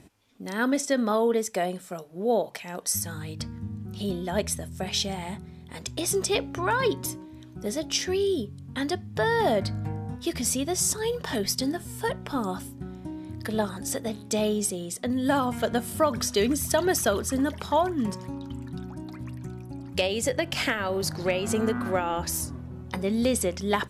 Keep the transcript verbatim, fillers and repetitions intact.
Now Mister Mole is going for a walk outside. He likes the fresh air, and isn't it bright? There's a tree and a bird. You can see the signpost and the footpath. Glance at the daisies and laugh at the frogs doing somersaults in the pond. Gaze at the cows grazing the grass and the lizard lapping